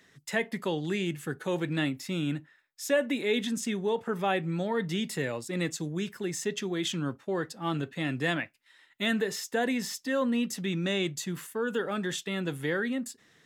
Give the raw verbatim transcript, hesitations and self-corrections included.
technical lead for COVID nineteen, said the agency will provide more details in its weekly situation report on the pandemic, and that studies still need to be made to further understand the variant